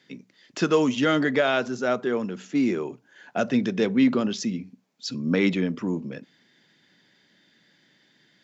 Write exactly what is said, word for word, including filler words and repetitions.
to those younger guys that's out there on the field, I think that, that we're going to see some major improvement.